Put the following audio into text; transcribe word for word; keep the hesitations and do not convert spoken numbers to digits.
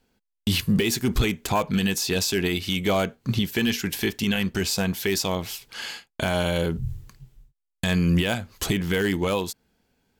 he basically played top minutes yesterday. He got he finished with fifty-nine percent face-off, uh, and yeah, played very well.